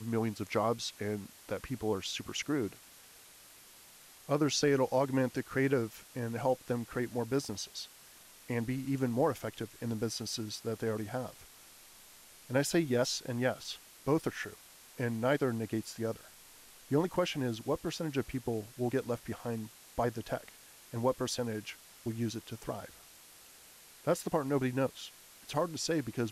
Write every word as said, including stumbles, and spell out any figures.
millions of jobs and that people are super screwed. Others say it'll augment the creative and help them create more businesses and be even more effective in the businesses that they already have. And I say yes and yes. Both are true, and neither negates the other. The only question is what percentage of people will get left behind by the tech, and what percentage will use it to thrive. That's the part nobody knows. It's hard to say because